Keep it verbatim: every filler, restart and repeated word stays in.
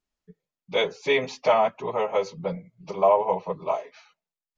The same star to her husband, the love of her life.